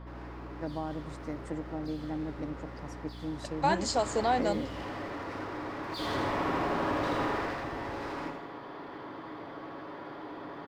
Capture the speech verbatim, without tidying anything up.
Ya bari işte çocuklarla ilgilenmek benim çok tasvip ettiğim bir şey Ben de değil. şahsen aynen. Ee,